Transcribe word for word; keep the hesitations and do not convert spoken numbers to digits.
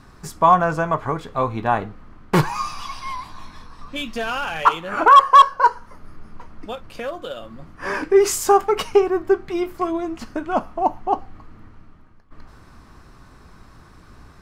Spawn as I'm approaching. Oh, he died. He died? What killed him? He suffocated. The bee flew into the hole.